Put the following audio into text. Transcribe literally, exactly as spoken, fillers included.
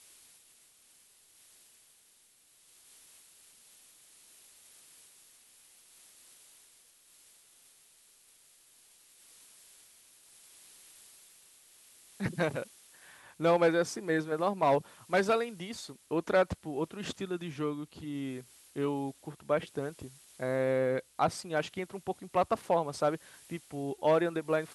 Não, mas é assim mesmo, é normal. Mas além disso, outra, tipo, outro estilo de jogo que eu curto bastante é, assim, acho que entra um pouco em plataforma, sabe? Tipo, Ori and the Blind